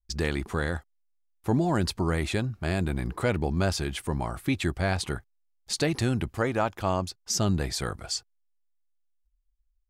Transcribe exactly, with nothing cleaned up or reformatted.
Daily Prayer. For more inspiration and an incredible message from our feature pastor, stay tuned to Pray dot com's Sunday service.